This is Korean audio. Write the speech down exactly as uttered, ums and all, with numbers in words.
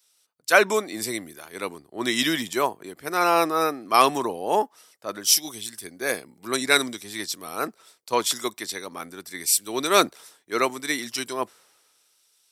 짧은 인생입니다. 여러분, 오늘 일요일이죠. 예, 편안한 마음으로 다들 쉬고 계실 텐데, 물론 일하는 분도 계시겠지만 더 즐겁게 제가 만들어 드리겠습니다. 오늘은 여러분들이 일주일 동안